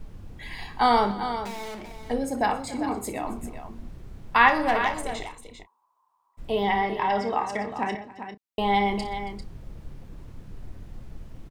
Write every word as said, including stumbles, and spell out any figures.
Um, um, it was about two months ago. I was at a gas station, and I was with Oscar at the time, and